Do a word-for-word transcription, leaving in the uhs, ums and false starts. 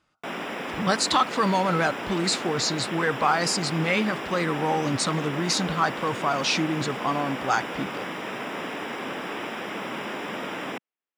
Let's talk for a moment about police forces where biases may have played a role in some of the recent high-profile shootings of unarmed black people.